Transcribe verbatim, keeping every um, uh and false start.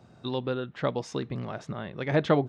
a little bit of trouble sleeping last night. Like I had trouble